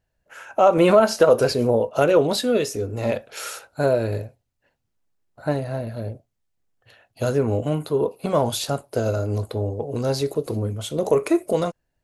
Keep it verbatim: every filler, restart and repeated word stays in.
あ、見ました、私も。あれ面白いですよね。はい。はいはいはい。いや、でも本当、今おっしゃったのと同じこと思いました。だから結構なん